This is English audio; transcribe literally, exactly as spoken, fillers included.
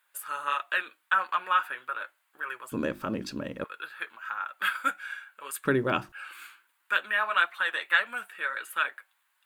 And um, I'm laughing, but it really wasn't that funny to me. It, it hurt my heart. It was pretty rough. But now when I play that game with her, it's like,